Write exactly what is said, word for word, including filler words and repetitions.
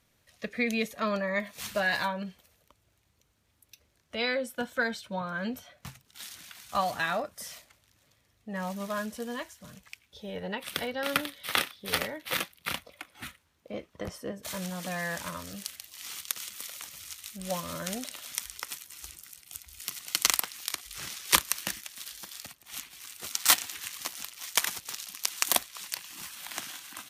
the previous owner, but um, there's the first wand all out. Now I'll move on to the next one. Okay, the next item here, it this is another um, wand.